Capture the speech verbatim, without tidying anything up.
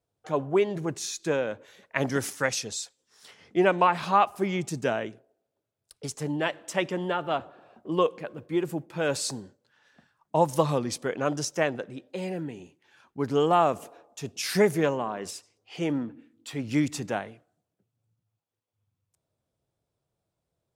A wind would stir and refresh us. You know, my heart for you today is to na- take another look at the beautiful person of the Holy Spirit and understand that the enemy would love to trivialize him to you today.